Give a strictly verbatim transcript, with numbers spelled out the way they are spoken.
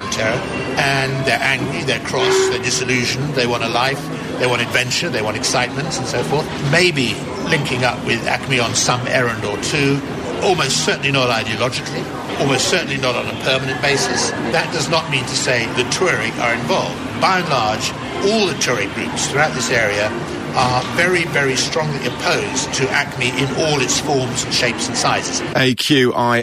And they're angry, they're cross, they're disillusioned, they want a life, they want adventure, they want excitement and so forth. Maybe linking up with Acme on some errand or two, almost certainly not ideologically, almost certainly not on a permanent basis. That does not mean to say the Tuareg are involved. By and large, all the Tuareg groups throughout this area are very, very strongly opposed to Acme in all its forms, shapes and sizes. A Q I